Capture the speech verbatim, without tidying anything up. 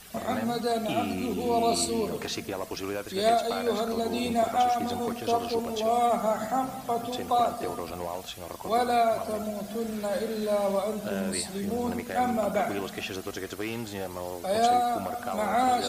I el que sí que hi ha la possibilitat és que aquells pares que vulguin portar els seus fills en cotxe se'ls subvencionen. cent quaranta euros anuals, si no recordo. Bé, una mica hem recollit les queixes de tots aquests veïns i amb el Consell Comarcal